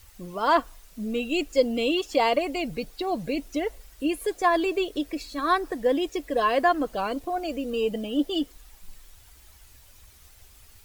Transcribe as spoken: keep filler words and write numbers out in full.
वाह्, मिगी चेन्नई शैह्रे दे बिच्चो बिच्च इस चाल्ली दी इक शांत ग'ली च कराए दा मकान थ्होने दी मेद नेईं ही।